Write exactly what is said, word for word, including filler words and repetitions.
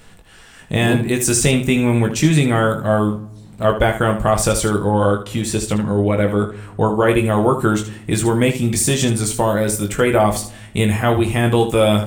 And it's the same thing when we're choosing our, our our background processor or our queue system or whatever, or writing our workers, is we're making decisions as far as the trade-offs in how we handle the